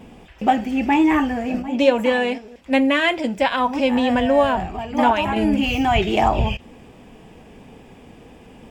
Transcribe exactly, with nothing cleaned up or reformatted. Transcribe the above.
บางทีไม่น่าเลยเดี๋ยวเลยนานๆถึงจะเอาเคมีมาร่วมหน่อยนึงทีหน่อยเดียว